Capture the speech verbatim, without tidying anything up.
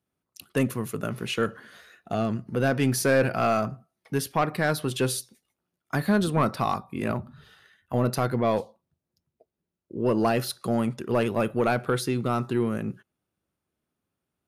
thankful for them for sure. Um, but that being said, uh, this podcast was just, I kind of just want to talk, you know, I want to talk about what life's going through, like, like what I personally have gone through and